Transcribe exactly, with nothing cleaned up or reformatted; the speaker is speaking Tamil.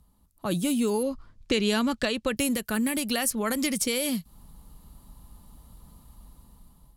ஐயோ, தெரியாம கைப்பட்டு இந்த கண்ணாடி கிளாஸ் உடைஞ்சிடுச்சே.